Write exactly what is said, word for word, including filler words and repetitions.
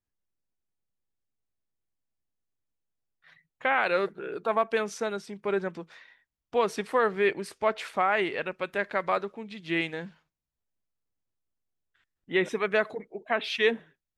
Cara, eu, eu tava pensando assim, por exemplo, pô, se for ver, o Spotify era pra ter acabado com o D J, né? E aí você vai ver a co- o cachê.